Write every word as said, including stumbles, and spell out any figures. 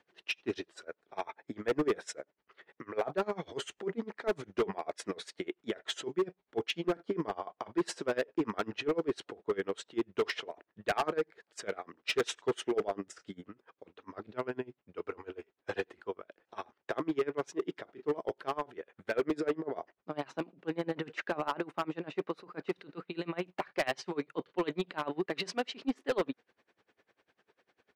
čtyřicet a jmenuje se Mladá hospodyňka v domácnosti, jak sobě počínati má, aby své i manželovi spokojenosti došla. Dárek dcerám českoslovanským od Magdaleny Dobromily Retykové. A tam je vlastně i kapitola o kávě. Velmi zajímavá. No já jsem úplně nedočkavá. Doufám, že naši posluchači v tuto chvíli mají také svoji odpolední kávu, takže jsme všichni styloví.